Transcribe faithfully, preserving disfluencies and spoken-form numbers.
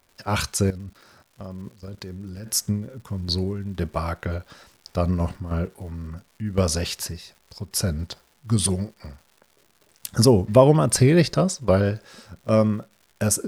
achtzehn ähm, seit dem letzten Konsolendebakel dann nochmal um über sechzig Prozent gesunken. So, warum erzähle ich das? Weil ähm, es